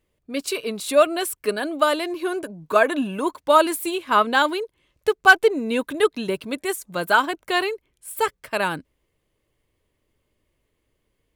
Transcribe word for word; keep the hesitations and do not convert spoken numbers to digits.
مےٚ چھ انشورنس کٕنن والٮ۪ن ہنٛد گۄڈٕ لوٗکھ پالیسی ہیٛاوناوٕنۍ تہٕ پتہٕ نیُک نیُک لیكھمتِس وضاحت کرٕنۍ سخ کھران۔